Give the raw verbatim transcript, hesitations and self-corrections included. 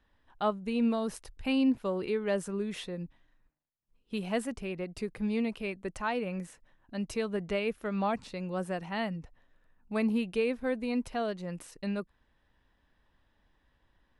of the most painful irresolution. He hesitated to communicate the tidings until the day for marching was at hand, when he gave her the intelligence in the